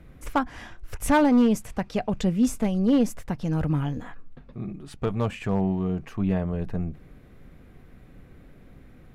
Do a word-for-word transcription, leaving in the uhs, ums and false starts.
wcale nie jest takie oczywiste i nie jest takie normalne. Z pewnością czujemy ten